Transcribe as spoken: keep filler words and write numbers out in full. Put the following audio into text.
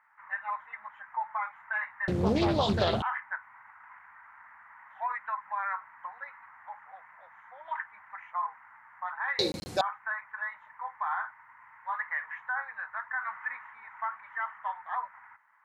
En als iemand zijn kop uitsteekt en komt erachter, gooi toch maar een blik of, of, of volg die persoon. Van hé, hey, daar steekt er een zijn kop uit, laat ik hem steunen. Dat kan op drie, vier vakjes afstand ook.